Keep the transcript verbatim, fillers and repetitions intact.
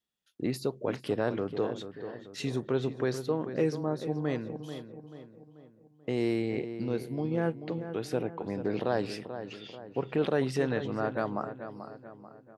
Listo, cualquiera de los dos. Si su presupuesto es más o menos, eh, no es muy alto, entonces se recomienda el Ryzen, porque el Ryzen es una gama